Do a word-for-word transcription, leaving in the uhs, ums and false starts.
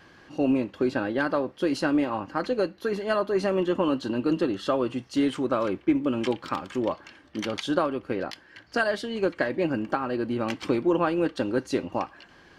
后面推下来压到最下面啊，它这个最压到最下面之后呢，只能跟这里稍微去接触到而已，并不能够卡住啊，你只要知道就可以了。再来是一个改变很大的一个地方，腿部的话，因为整个简化，